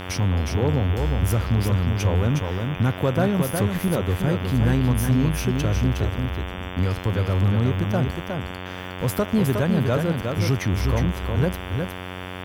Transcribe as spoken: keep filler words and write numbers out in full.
głową, zachmurzonym czołem, nakładając co chwila do fajki najmocniejszy czarny tytoń. Nie odpowiadał na moje pytania. Ostatnie wydania gazet rzucił w kąt, ledwo